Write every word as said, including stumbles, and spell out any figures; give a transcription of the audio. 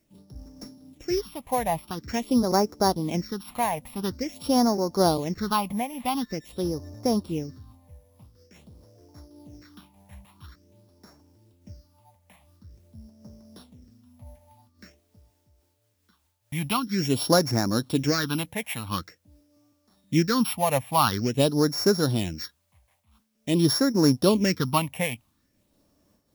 Please support us by pressing the like button and subscribe so that this channel will grow and provide many benefits for you. Thank you. You don't use a sledgehammer to drive in a picture hook. You don't swat a fly with Edward Scissorhands. And you certainly don't make a bundt cake.